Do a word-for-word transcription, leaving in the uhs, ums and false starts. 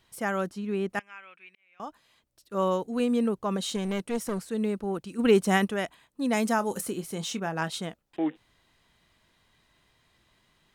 ဆရာတော်ကြီးတွေတန်ဃာတော်တွေနဲ့ရောဟိုဦးဝင်းမြင့်တို့ကော်မရှင်နဲ့တွဲဆုံဆွေးနွေးဖို့ဒီဥပဒေချမ်းအတွက်ညှိနှိုင်းကြဖို့အစီအစဉ်ရှိပါလားရှင့်ဟုတ်